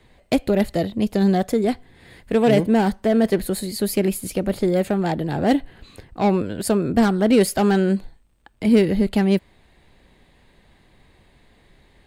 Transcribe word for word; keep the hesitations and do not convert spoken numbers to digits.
ett år efter, nittonhundratio. För då var det mm. ett möte med typ socialistiska partier från världen över om, som behandlade just om en, hur, hur kan vi